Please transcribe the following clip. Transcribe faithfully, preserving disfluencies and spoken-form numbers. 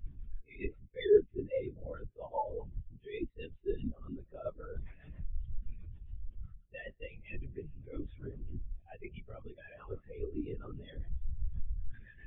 you get comparison anymore. It's all Jay Simpson on the cover. That thing had to have been ghostwritten. I think he probably got Alex Haley in on there.